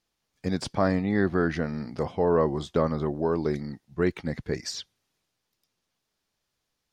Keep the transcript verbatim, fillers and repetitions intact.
In its pioneer version, the hora was done at a whirling, breakneck pace.